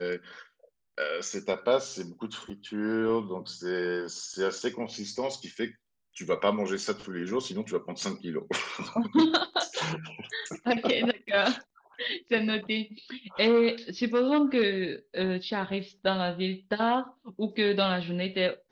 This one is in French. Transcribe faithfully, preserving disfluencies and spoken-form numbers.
Euh, ces tapas, c'est beaucoup de friture, donc c'est c'est assez consistant, ce qui fait que tu vas pas manger ça tous les jours, sinon tu vas prendre cinq kilos. Ok, d'accord. C'est noté. Et supposons que euh, tu arrives dans la ville tard ou que dans la journée, tu es